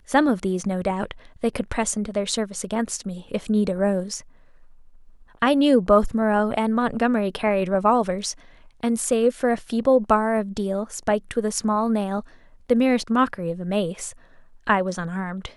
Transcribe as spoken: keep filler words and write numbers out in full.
Some of these, no doubt, they could press into their service against me, if need arose. I knew both Moreau and Montgomery carried revolvers, and save for a feeble bar of deal spiked with a small nail, the merest mockery of a mace, I was unarmed.